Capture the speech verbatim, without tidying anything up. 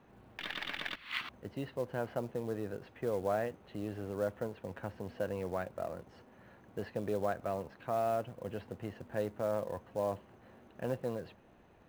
It's useful to have something with you that's pure white to use as a reference when custom setting your white balance. This can be a white balance card, or just a piece of paper or cloth, anything that's